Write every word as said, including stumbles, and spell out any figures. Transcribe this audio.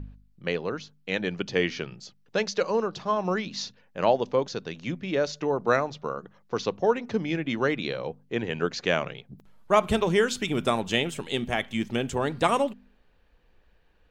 mailers, and invitations. Thanks to owner Tom Reese and all the folks at the U P S Store Brownsburg for supporting community radio in Hendricks County. Rob Kendall here, speaking with Donald James from Impact Youth Mentoring. Donald,